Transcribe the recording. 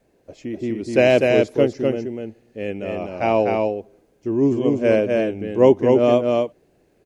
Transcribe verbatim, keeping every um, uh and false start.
She, he was sad for his countrymen, countrymen and, uh, and uh, how, how Jerusalem had, had been broken, broken up. up